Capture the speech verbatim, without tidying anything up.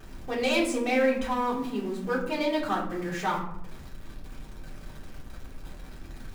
When Nancy married Tom, he was working in a carpenter shop.